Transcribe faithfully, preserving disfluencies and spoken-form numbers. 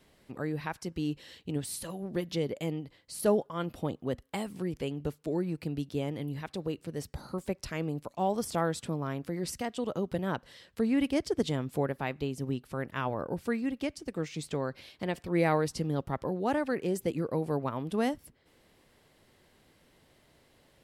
or you have to be, you know, so rigid and so on point with everything before you can begin. And you have to wait for this perfect timing for all the stars to align, for your schedule to open up, for you to get to the gym four to five days a week for an hour, or for you to get to the grocery store and have three hours to meal prep, or whatever it is that you're overwhelmed with.